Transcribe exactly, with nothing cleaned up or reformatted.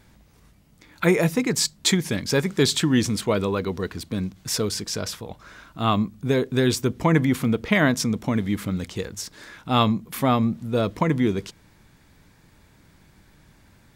I, I think it's two things. I think there's two reasons why the Lego brick has been so successful. Um, there, there's the point of view from the parents and the point of view from the kids. Um, from the point of view of the kids,